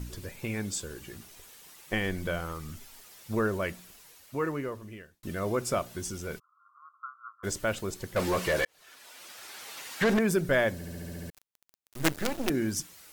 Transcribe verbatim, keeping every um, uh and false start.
to the hand surgeon. And um, we're like, where do we go from here? You know, what's up? This is a, a specialist to come look at it. Good news and bad news. The good news